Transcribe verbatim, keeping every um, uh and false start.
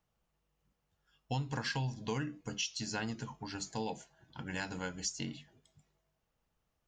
Он прошел вдоль почти занятых уже столов, оглядывая гостей.